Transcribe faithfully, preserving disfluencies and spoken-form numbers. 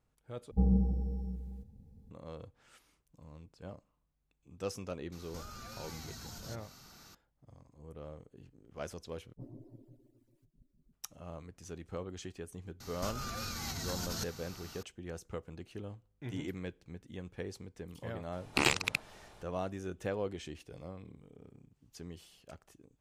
hört so. Äh, und ja, das sind dann eben so Augenblicke. Ja. Oder ich weiß auch zum Beispiel äh, mit dieser Deep Purple-Geschichte jetzt nicht mit Burn, sondern der Band, wo ich jetzt spiele, die heißt Perpendicular, mhm. die eben mit, mit Ian Pace, mit dem Original, ja. da war diese Terrorgeschichte, ne, ziemlich aktiv,